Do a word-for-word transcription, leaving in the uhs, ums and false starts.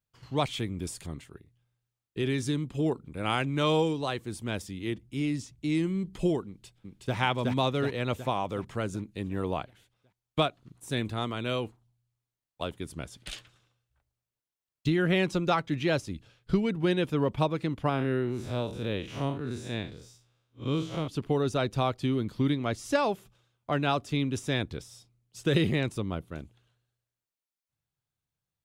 crushing this country. It is important, and I know life is messy. It is important to have a mother and a father present in your life. But at the same time, I know life gets messy. Dear handsome Doctor Jesse, who would win if the Republican primary was held today? Trump or DeSantis? Most Trump supporters I talked to, including myself, are now Team DeSantis. Stay handsome, my friend.